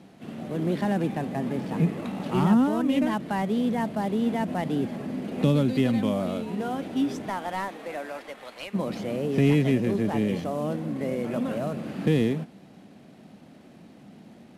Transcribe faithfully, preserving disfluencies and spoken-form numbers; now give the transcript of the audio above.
Pues mi hija la vicealcaldesa. Y ah, la ponen mira. a parir, a parir, a parir. Todo el tiempo. Los Instagram, pero los de Podemos, ¿eh? Sí, sí, sí, sí, sí. Que son de lo peor. Sí.